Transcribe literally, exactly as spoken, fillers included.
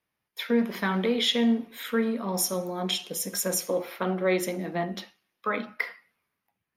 Through the foundation, Free also launched the successful fundraising event, Break!